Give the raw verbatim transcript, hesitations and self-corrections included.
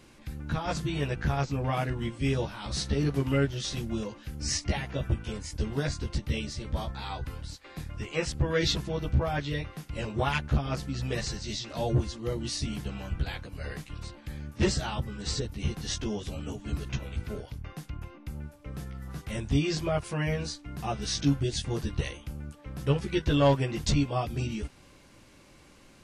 Cosby and the Cosnerati reveal how State of Emergency will stack up against the rest of today's hip-hop albums, the inspiration for the project, and why Cosby's message isn't always well received among black Americans. This album is set to hit the stores on November twenty-fourth. And these, my friends, are the Stu Bits for today. Don't forget to log into T-Mob Media